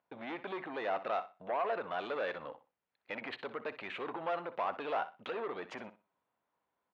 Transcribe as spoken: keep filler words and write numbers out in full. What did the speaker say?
വീട്ടിലേക്കുള്ള യാത്ര വളരെ നല്ലതായിരുന്നു. എനിക്കിഷ്ടപ്പെട്ട കിഷോർ കുമാറിന്റെ പാട്ടുകളാ ഡ്രൈവർ വെച്ചിരുന്നു.